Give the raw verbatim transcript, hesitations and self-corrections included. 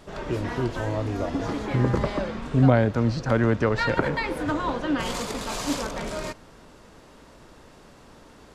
点是从哪里来？嗯，你买的东西它就会掉下来。袋子的话，我再买一个去找不需要袋子。